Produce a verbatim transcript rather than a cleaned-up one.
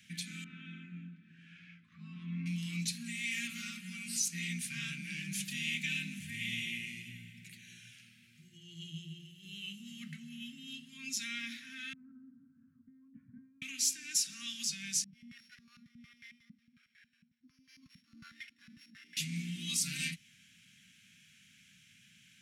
Und lehre uns den vernünftigen Weg. O du, unser Herr, Fürst des Hauses, Mose,